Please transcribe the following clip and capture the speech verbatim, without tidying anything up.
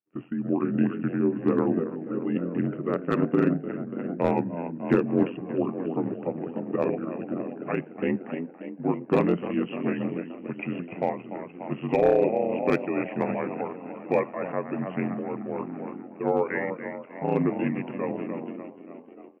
to see more indie studios that are really into that kind of thing, um, get more support from the public. That would be really good. I think we're going to see a swing, which is positive. This is all speculation on my part, but I have been seeing more and more. There are a ton of indie development